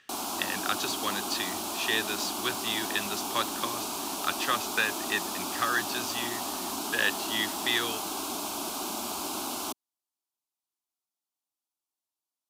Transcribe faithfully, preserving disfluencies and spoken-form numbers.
and I just wanted to share this with you in this podcast. I trust that it encourages you, that you feel